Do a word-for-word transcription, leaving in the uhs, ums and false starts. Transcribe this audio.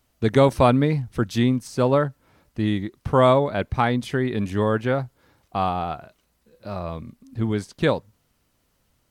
The GoFundMe for Gene Siller, the pro at Pine Tree in Georgia, uh, um, who was killed.